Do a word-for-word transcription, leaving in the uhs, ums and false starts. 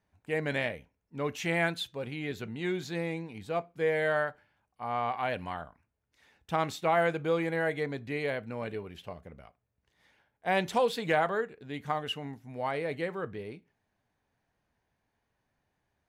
Gave him an A. No chance, but he is amusing. He's up there. Uh, I admire him. Tom Steyer, the billionaire, I gave him a D. I have no idea what he's talking about. And Tulsi Gabbard, the congresswoman from Hawaii, I gave her a B.